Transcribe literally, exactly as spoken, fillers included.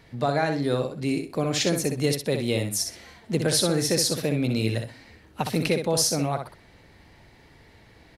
bagaglio di conoscenze e di esperienze di persone di sesso femminile affinché possano